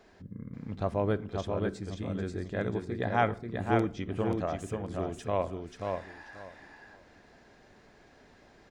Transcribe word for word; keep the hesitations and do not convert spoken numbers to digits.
متفاوت متفاوت چیزی که اینجا ذکر کرده، گفته که هر زوجی به طور متوسط زوج‌ها